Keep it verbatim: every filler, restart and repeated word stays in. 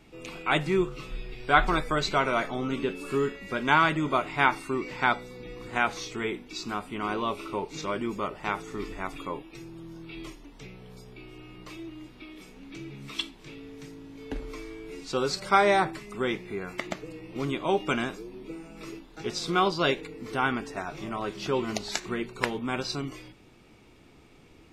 I do, back when I first started, I only dipped fruit, but now I do about half fruit, half half straight snuff. You know, I love Coke, so I do about half fruit, half Coke. So this Kayak grape here, when you open it, it smells like Dimetapp, you know, like children's grape cold medicine.